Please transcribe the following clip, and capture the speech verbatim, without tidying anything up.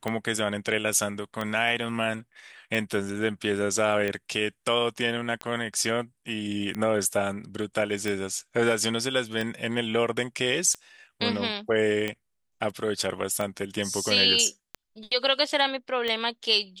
como que se van entrelazando con Iron Man, entonces empiezas a ver que todo tiene una conexión y no, están brutales esas. O sea, si uno se las ven en el orden que es, uno Ujú. puede aprovechar bastante el tiempo con ellos. Sí, yo creo que ese era mi problema, que